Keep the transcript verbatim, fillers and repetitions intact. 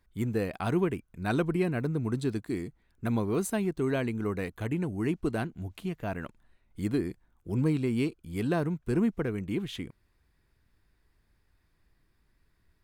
இந்த அறுவடை நல்லபடியா நடந்து முடிஞ்சதுக்கு நம்ம விவசாய தொழிலாளிங்களோட கடின உழைப்பு தான் முக்கிய காரணம். இது உண்மையிலேயே எல்லாரும் பெருமைப்பட வேண்டிய விஷயம்.